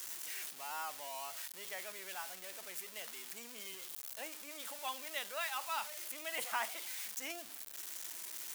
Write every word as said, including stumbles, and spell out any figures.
บ้าบอนี่แกก็มีเวลาตั้งเยอะก็ไปฟิตเนสดิพี่มีเอ้ยพี่มีคูปองฟิตเนสด้วยเอาป่ะพี่ไม่ได้ใช้จริง